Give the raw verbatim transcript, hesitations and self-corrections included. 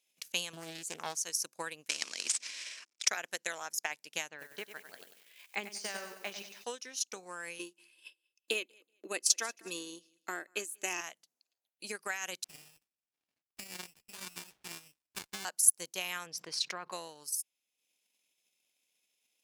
families and also supporting families try to put their lives back together differently. And so as you told your story, it what struck me are, is that your gratitude ups, the downs, the struggles,